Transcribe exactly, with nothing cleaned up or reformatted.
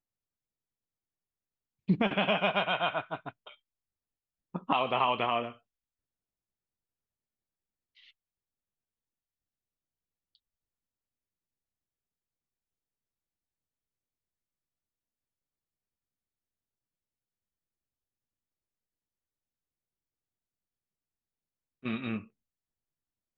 好的，好的，好的。嗯嗯